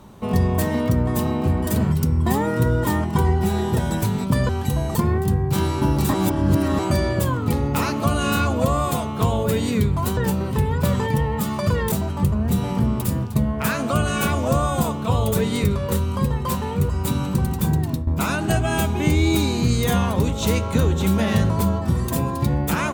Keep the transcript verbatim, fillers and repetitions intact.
Gucci man.